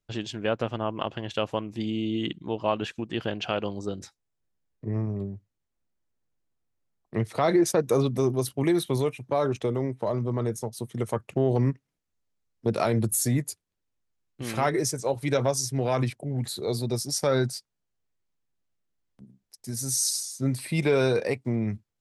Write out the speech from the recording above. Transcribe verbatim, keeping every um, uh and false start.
unterschiedlichen Wert davon haben, abhängig davon, wie moralisch gut ihre Entscheidungen sind. Mhm. Die Frage ist halt, also das das Problem ist bei solchen Fragestellungen, vor allem wenn man jetzt noch so viele Faktoren mit einbezieht. Die Mhm. Frage ist jetzt auch wieder, was ist moralisch gut? Also das ist halt, das ist, sind viele Ecken.